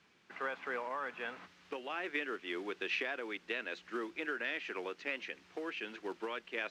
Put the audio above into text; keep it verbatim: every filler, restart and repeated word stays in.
Terrestrial origin. The live interview with the shadowy dentist drew international attention. Portions were broadcast